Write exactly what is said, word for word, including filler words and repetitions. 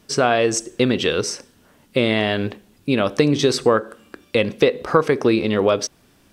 sized images, and you know, things just work and fit perfectly in your website.